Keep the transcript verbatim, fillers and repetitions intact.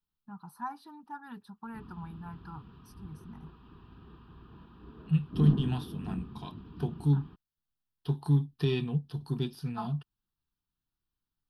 なんか最初に食べるチョコレートも意外と好きですね。んと言いますと、なんか、特、特定の特別あ、な、